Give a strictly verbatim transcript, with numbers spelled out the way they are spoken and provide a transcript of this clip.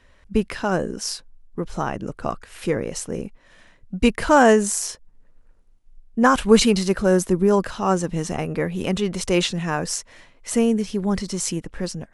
"Because," replied Lecoq furiously, "because—" Not wishing to disclose the real cause of his anger, he entered the station house, saying that he wanted to see the prisoner.